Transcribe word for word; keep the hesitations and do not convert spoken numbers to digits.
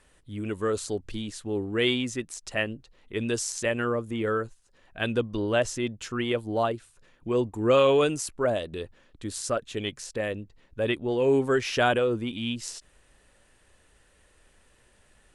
Universal peace will raise its tent in the center of the earth, and the blessed tree of life will grow and spread to such an extent that it will overshadow the east